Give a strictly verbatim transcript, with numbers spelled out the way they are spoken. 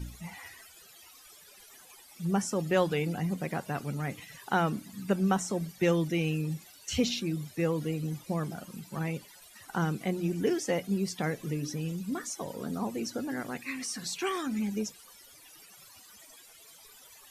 muscle building, I hope I got that one right, um, the muscle building, tissue building hormone, right? Um, and you lose it and you start losing muscle. And all these women are like, I was so strong. I had these.